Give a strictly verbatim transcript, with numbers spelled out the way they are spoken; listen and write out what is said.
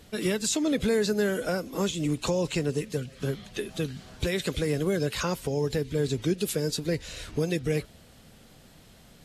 Yeah, there's so many players in there. Um, Austin, you would call kind of, they're, they're, they're, players can play anywhere. They're half forward type players. They're good defensively when they break.